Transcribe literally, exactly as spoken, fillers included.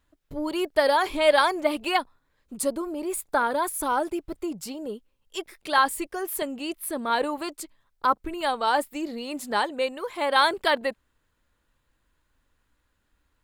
ਪੂਰੀ ਤਰ੍ਹਾਂ ਹੈਰਾਨ ਰਹਿ ਗਿਆ ਜਦੋਂ ਮੇਰੀ ਸਤਾਰਾਂ ਸਾਲ ਦੀ ਭਤੀਜੀ ਨੇ ਇੱਕ ਕਲਾਸੀਕਲ ਸੰਗੀਤ ਸਮਾਰੋਹ ਵਿੱਚ ਆਪਣੀ ਆਵਾਜ਼ ਦੀ ਰੇਂਜ ਨਾਲ ਮੈਨੂੰ ਹੈਰਾਨ ਕਰ ਦਿੱਤਾ।